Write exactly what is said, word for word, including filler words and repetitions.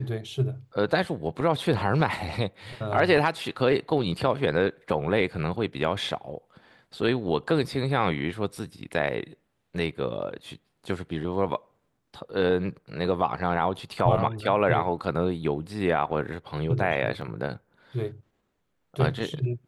对，是的。呃，但是我不知道去哪儿买，而且嗯它去可以供你挑选的种类可能会比较少，所以我更倾向于说自己在那个去，就是比如说网，呃，那个网上然后去挑嘛，网上买，挑了然对后可能邮寄啊，或者是朋友友的，是的，带呀、什么的，对啊，对，这是，